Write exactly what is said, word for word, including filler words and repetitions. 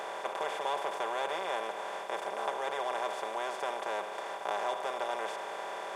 to push them off if they're ready, and if they're not ready, I want to have some wisdom to uh, help them to understand